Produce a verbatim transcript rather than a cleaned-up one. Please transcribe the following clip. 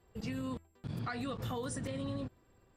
You, are you opposed to dating anybody?